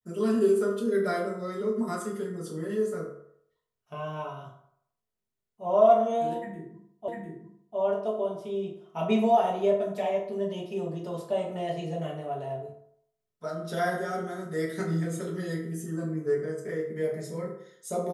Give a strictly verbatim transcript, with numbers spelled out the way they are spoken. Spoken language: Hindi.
मतलब ये सब चीजें डायलॉग वायलॉग वहां से फेमस हुए ये सब। हाँ। और लेकिन और तो कौन सी, अभी वो आ रही है पंचायत, तूने देखी होगी, तो उसका एक नया सीजन आने वाला है अभी। पंचायत यार मैंने देखा नहीं है, असल में एक भी सीजन नहीं देखा इसका, एक भी एपिसोड। सब